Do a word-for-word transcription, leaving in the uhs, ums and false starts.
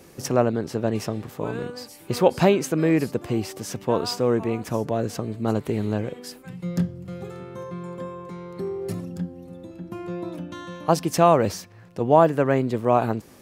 elements of any song performance. It's what paints the mood of the piece to support the story being told by the song's melody and lyrics. As guitarists, the wider the range of right-hand